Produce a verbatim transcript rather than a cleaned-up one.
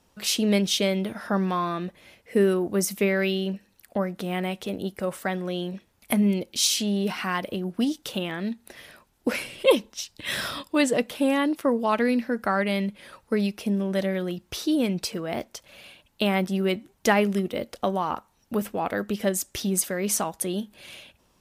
She mentioned her mom, who was very organic and eco-friendly, and she had a wee can, which was a can for watering her garden where you can literally pee into it, and you would dilute it a lot with water because pee is very salty.